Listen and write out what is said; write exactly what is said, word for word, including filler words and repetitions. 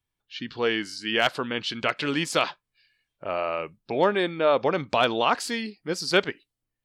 She plays the aforementioned Doctor Lisa, uh, born in uh, born in Biloxi, Mississippi.